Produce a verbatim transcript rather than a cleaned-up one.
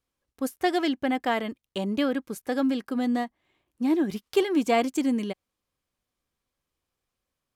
പുസ്തക വിൽപ്പനക്കാരൻ എൻറെ ഒരു പുസ്തകം വിൽക്കുമെന്ന് ഞാൻ ഒരിക്കലും വിചാരിച്ചിരുന്നില്ല.